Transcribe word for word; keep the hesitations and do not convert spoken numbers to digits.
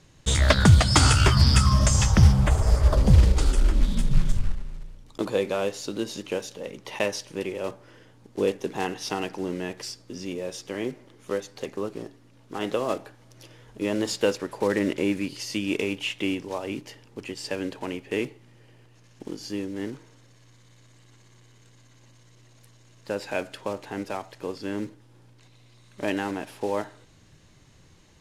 Okay guys, so this is just a test video with the Panasonic Lumix Z S three. First, take a look at my dog. Again, this does record in A V C H D Lite, which is seven twenty p. We'll zoom in. It does have twelve times optical zoom. Right now I'm at four.